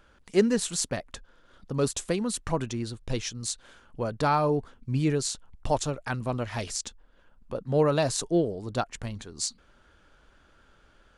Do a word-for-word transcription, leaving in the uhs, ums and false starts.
In this respect, the most famous prodigies of patience were Douw, Mieris, Potter, and Van der Heist, but more or less all the Dutch painters.